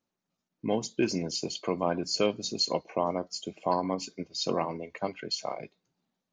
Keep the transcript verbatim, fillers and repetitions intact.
Most businesses provided services or products to farmers in the surrounding countryside.